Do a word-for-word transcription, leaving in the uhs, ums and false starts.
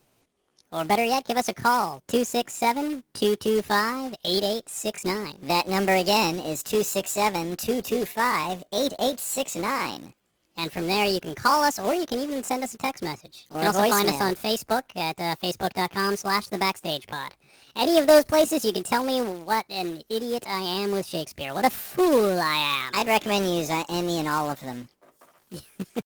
Or better yet, give us a call, two six seven, two two five, eight eight six nine. That number again is two six seven, two two five, eight eight six nine. And from there, you can call us, or you can even send us a text message. Or you can also find us on Facebook at uh, facebook.com slash the Backstage Pod. Any of those places, you can tell me what an idiot I am with Shakespeare. What a fool I am. I'd recommend you use uh, any and all of them.